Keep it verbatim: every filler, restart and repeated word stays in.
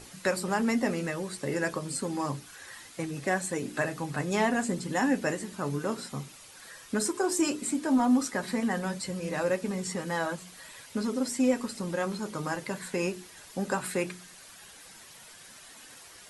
Personalmente a mí me gusta, yo la consumo en mi casa y para acompañar las enchiladas me parece fabuloso. Nosotros sí, sí tomamos café en la noche, mira, ahora que mencionabas, nosotros sí acostumbramos a tomar café, un café